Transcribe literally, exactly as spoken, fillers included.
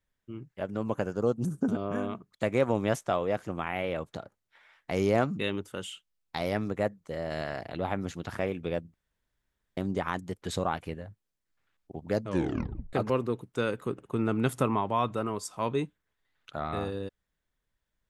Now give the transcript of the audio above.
مم. يا ابن امك هتطردني. اه. كنت اجيبهم يا اسطى وياكلوا معايا وبتاع. ايام. جامد فشخ. ايام بجد، آه، الواحد مش متخيل بجد. الايام دي عدت بسرعه كده، وبجد. اه. فاكر أكتر. برضه كنت كنت- كنا بنفطر مع بعض انا واصحابي. اه.